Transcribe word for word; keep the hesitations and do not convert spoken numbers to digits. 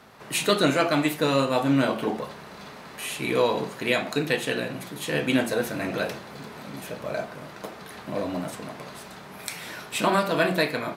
Și tot în joc am zis că avem noi o trupă. Și eu scriam cântecele, nu știu ce, bineînțeles în engleză. Mi se părea că în română sună prost. Și la un moment dat a venit taică-mea